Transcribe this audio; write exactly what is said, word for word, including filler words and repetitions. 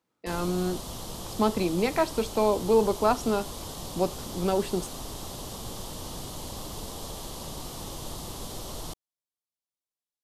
Эм, смотри, мне кажется, что было бы классно вот в научном с